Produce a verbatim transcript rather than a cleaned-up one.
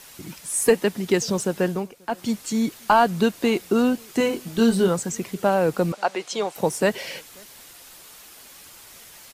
Cette application s'appelle donc Apeti, A deux P E T deux E, hein, ça s'écrit pas comme appétit en français.